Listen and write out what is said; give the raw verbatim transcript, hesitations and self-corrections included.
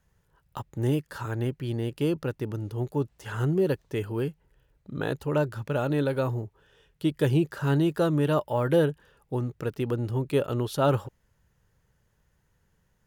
अपने खाने पीने के प्रतिबंधों को ध्यान में रखते हुए, मैं थोड़ा घबराने लगा हूँ कि कहीं खाने का मेरा ऑर्डर उन प्रतिबंधों के अनुसार हो।